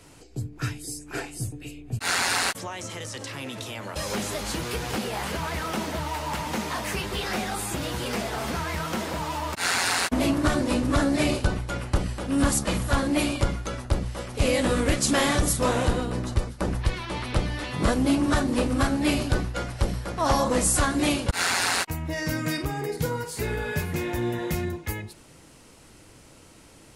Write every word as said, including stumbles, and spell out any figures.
Ice, ice, baby. Fly's head is a tiny camera. I wish that you could be a fly on the wall. A creepy little, sneaky little fly on the wall. Money, money, money must be funny in a rich man's world. Money, money, money, always sunny.